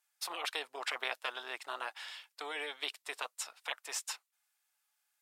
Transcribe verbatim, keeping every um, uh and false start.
som har skrivbordsarbete eller liknande, då är det viktigt att faktiskt